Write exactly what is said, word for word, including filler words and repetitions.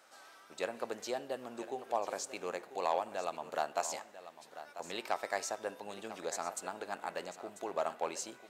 Ujaran kebencian dan mendukung Polres Tidore Kepulauan dalam memberantasnya. Pemilik kafe Kaisar dan pengunjung juga sangat senang dengan adanya kumpul barang polisi